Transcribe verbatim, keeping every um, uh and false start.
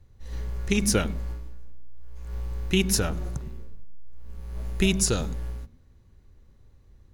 Pizza. Pizza. Pizza.